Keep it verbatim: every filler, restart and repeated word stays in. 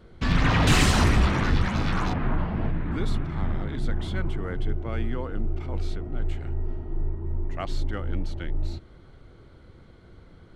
This power is accentuated by your impulsive nature. Trust your instincts.